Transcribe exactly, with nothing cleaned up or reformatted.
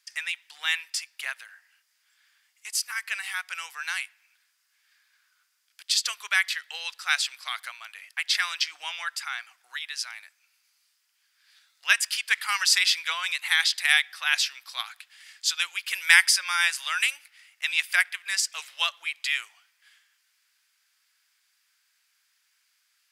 and they blend together. It's not going to happen overnight. But just don't go back to your old classroom clock on Monday. I challenge you one more time, redesign it. Let's keep the conversation going at hashtag classroom clock so that we can maximize learning and the effectiveness of what we do.